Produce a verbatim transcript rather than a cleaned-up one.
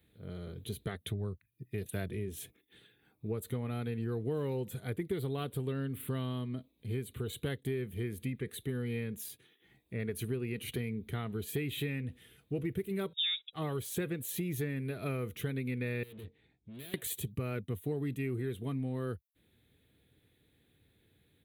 uh, just back to work, if that is what's going on in your world. I think there's a lot to learn from his perspective, his deep experience, and it's a really interesting conversation. We'll be picking up our seventh season of Trending in Ed next, but before we do, here's one more